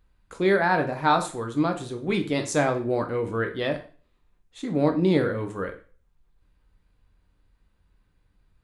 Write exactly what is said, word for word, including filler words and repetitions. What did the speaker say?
Clear out of the house for as much as a week, Aunt Sally warn't over it yet. She warn't near over it.